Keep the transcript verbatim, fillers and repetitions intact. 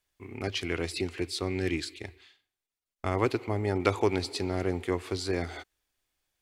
начали расти инфляционные риски. В этот момент доходности на рынке ОФЗ